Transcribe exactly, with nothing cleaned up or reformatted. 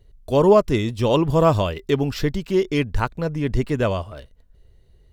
করোয়াতে জল ভরা হয় এবং সেটিকে এর ঢাকনা দিয়ে ঢেকে দেওয়া হয়।